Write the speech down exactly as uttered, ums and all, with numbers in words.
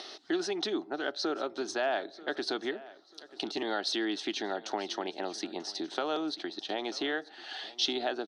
You're listening to another episode of The Zags. Eric Soap here, continuing our series featuring our twenty twenty N L C Institute Fellows. Teresa Chang is here. She has a